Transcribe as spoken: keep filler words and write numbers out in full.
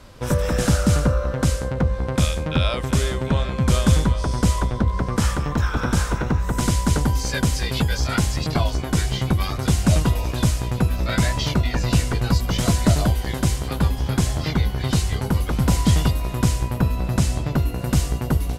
siebzig bis achtzigtausend Menschen waren sofort tot. Bei Menschen, die sich im Wissenschaftler aufhielten, verdampften buchstäblich die oberen Raumschichten.